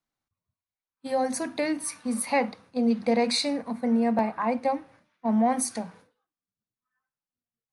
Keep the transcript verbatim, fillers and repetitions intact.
He also tilts his head in the direction of a nearby item or monster.